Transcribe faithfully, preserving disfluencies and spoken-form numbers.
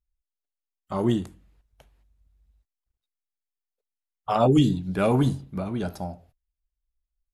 Ah oui. Ah oui, bah oui, bah oui, attends.